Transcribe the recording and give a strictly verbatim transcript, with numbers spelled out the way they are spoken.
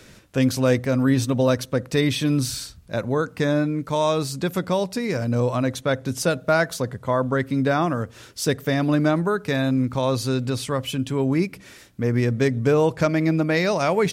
Things like unreasonable expectations at work can cause difficulty. I know unexpected setbacks like a car breaking down or a sick family member can cause a disruption to a week. Maybe a big bill coming in the mail. I always